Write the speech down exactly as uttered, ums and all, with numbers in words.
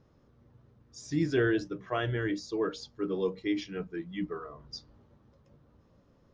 Caesar is the primary source for the location of the Eburones.